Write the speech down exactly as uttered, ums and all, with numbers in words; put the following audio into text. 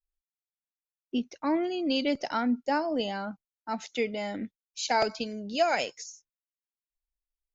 It only needed Aunt Dahlia after them, shouting Yoicks!